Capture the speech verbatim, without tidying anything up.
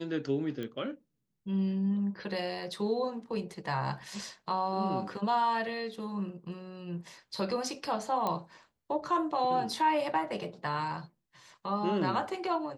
근데 도움이 될걸? 음, 그래. 좋은 포인트다. 어, 그 음, 말을 좀, 음, 적용시켜서 꼭 한번 음, 트라이 해봐야 되겠다. 어, 나 음. 같은 경우는